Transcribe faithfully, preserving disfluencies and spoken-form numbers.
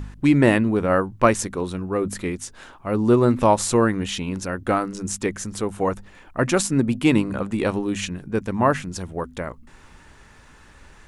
We men, with our bicycles and road skates, our Lilienthal soaring machines, our guns and sticks and so forth, are just in the beginning of the evolution that the Martians have worked out.